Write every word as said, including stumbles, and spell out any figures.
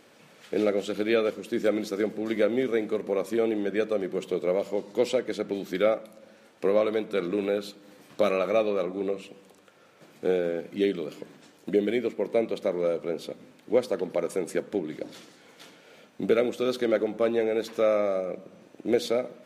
en la Consejería de Justicia y Administración Pública mi reincorporación inmediata a mi puesto de trabajo, cosa que se producirá probablemente el lunes para el agrado de algunos, eh, y ahí lo dejo. Bienvenidos, por tanto, a esta rueda de prensa o a esta comparecencia pública. Verán ustedes que me acompañan en esta mesa